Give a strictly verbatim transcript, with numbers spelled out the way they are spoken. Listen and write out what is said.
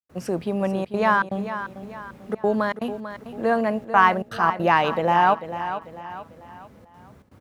หนังสือพิมพ์วันนี้ยังรู้ไหมเรื่องนั้นกลายเป็นข่าวใหญ่ไปแล้ว